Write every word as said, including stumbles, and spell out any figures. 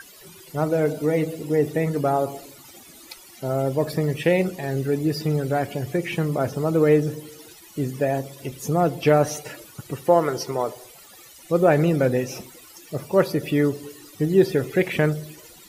Another great, great thing about uh, Vox-single chain and reducing your drivetrain friction by some other ways is that it's not just a performance mode. What do I mean by this? Of course, if you reduce your friction,